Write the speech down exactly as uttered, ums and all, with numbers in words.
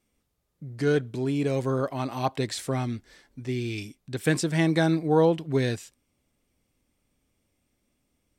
good bleed over on optics from the defensive handgun world with